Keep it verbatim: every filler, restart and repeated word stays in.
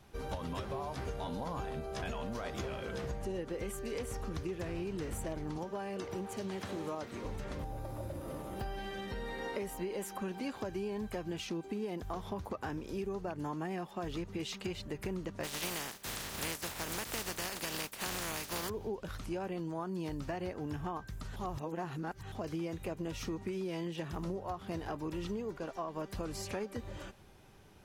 On mobile, online and on radio. ده به اس بی اس کردی رایی لسر موبایل، اینترنت و رادیو. اس بی اس کردی خودین که نشوپی این آخا که ام ایرو برنامه خواجه پیشکش دکن دپجرینه. ریز و حرمت داده گلی کامرای گل و اختیار موانین بر اونها. خواه و رحمت خودین که نشوپی این جهمو آخین ابوریجنی و گر آوا تول ستریت